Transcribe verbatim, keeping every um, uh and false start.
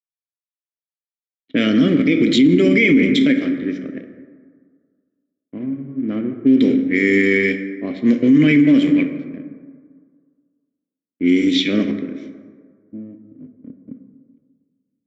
じゃあ、なんか結構人狼ゲームに近い感じですかね。ああ、なるほど。へえ。あ、そのオンラインバージョンがあるんですね。ええ、知らなかったです。